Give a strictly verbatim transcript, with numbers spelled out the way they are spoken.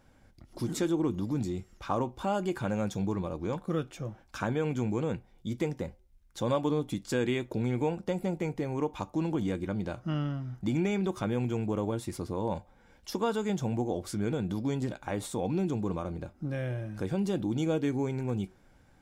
구체적으로 누군지 바로 파악이 가능한 정보를 말하고요. 그렇죠. 가명 정보는 이 땡땡, 전화번호 뒷자리에 공일공 땡땡땡땡으로 바꾸는 걸 이야기를 합니다. 음. 닉네임도 가명 정보라고 할 수 있어서 추가적인 정보가 없으면은 누구인지를 알 수 없는 정보를 말합니다. 네. 그러니까 현재 논의가 되고 있는 건 이